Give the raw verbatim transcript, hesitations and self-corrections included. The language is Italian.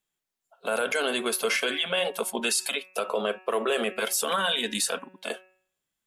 La ragione di questo scioglimento fu descritta come problemi personali e di salute.